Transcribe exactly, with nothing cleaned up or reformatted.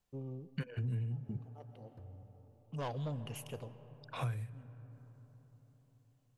うんうんうん。かなとは思うんですけど。はい。うん